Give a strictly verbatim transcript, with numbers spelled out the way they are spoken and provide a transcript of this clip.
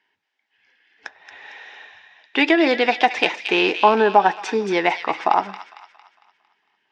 Du är gravid i vecka trettio och har nu bara tio veckor kvar.